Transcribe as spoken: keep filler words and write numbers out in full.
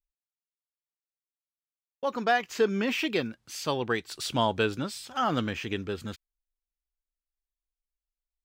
Welcome back to Michigan Celebrates Small Business on the Michigan Business